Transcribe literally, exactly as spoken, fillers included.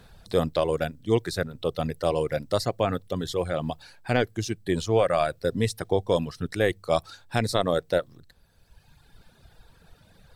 valtion talouden, julkisen totani, talouden tasapainottamisohjelma. Häneltä kysyttiin suoraan, että mistä kokoomus nyt leikkaa. Hän sanoi, että